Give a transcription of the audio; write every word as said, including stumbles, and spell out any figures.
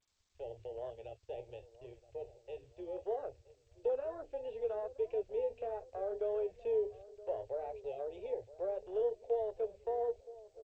film for long enough segment to put into a vlog. So now we're finishing it off because me and Kat are going to, well, we're actually already here. We're at Little Qualicum Falls.